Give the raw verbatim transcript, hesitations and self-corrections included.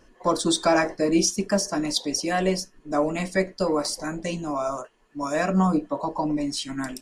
Por sus características tan especiales, da un efecto bastante innovador, moderno y poco convencional.